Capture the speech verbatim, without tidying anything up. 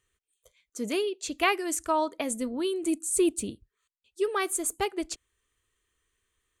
Today, Chicago is called as the Windy City. You might suspect that